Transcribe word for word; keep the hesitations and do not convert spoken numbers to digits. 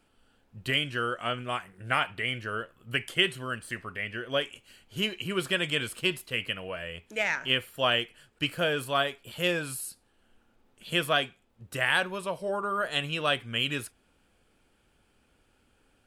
danger. I'm not not danger. The kids were in super danger. Like he he was gonna get his kids taken away. Yeah. If like because like his his like dad was a hoarder and he like made his